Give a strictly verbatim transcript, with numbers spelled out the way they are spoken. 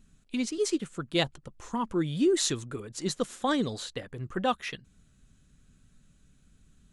It is easy to forget that the proper use of goods is the final step in production.